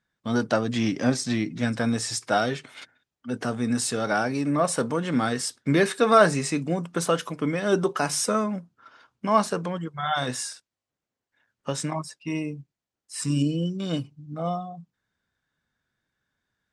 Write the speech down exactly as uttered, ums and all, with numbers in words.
Quando eu tava de, antes de, de entrar nesse estágio, eu tava indo nesse horário e, nossa, é bom demais. Primeiro fica vazio, segundo, o pessoal te cumprimenta, educação, nossa, é bom demais. Fala assim, nossa, que. Sim, não.